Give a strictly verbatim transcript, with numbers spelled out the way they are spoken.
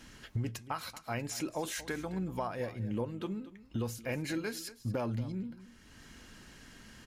Mit acht Einzelausstellungen war er in London, Los Angeles, Berlin,